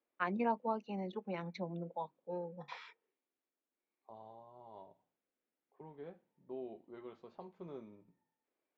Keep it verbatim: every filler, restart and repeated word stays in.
아니라고 하기에는 조금 양심 없는 것 같고. 아, 그러게? 너 왜 그랬어? 샴푸는